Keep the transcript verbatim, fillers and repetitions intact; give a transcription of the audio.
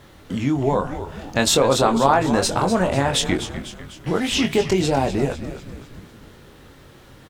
You were. And so as I'm writing this, I want to ask you, where did you get these ideas?